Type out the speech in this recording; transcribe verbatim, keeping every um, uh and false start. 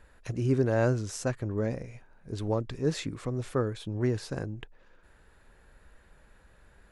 And even as the second ray is wont to issue from the first and reascend,